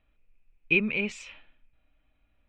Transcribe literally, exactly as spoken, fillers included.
M S